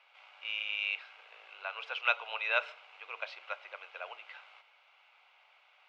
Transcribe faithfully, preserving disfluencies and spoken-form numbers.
Y la nuestra es una comunidad, yo creo casi prácticamente la única.